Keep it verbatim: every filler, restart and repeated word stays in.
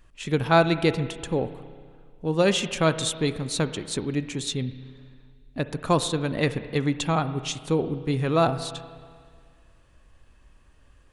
She could hardly get him to talk, although she tried to speak on subjects that would interest him at the cost of an effort every time which she thought would be her last.